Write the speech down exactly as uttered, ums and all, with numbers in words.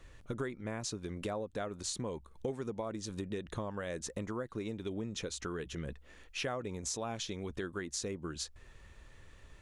A great mass of them galloped out of the smoke, over the bodies of their dead comrades, and directly into the Winchester regiment, shouting and slashing with their great sabers.